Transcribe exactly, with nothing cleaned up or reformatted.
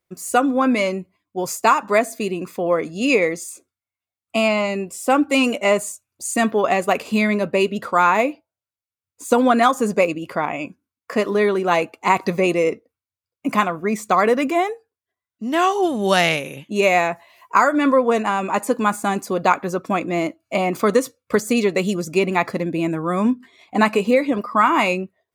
some women will stop breastfeeding for years, and something as simple as like hearing a baby cry, someone else's baby crying, could literally like activate it and kind of restart it again. No way. Yeah. I remember when um, I took my son to a doctor's appointment, and for this procedure that he was getting, I couldn't be in the room, and I could hear him crying,